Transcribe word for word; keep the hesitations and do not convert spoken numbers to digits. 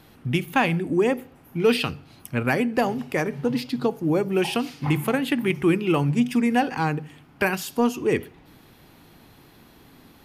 Define wave lotion. Write down characteristic of wave lotion. Differentiate between longitudinal and transverse wave.